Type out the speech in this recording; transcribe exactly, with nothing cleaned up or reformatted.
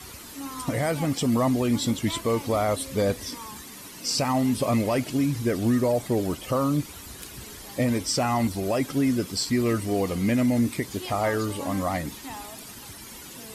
There has been some rumbling since we spoke last that sounds unlikely that Rudolph will return, and it sounds likely that the Steelers will at a minimum kick the tires on Ryan.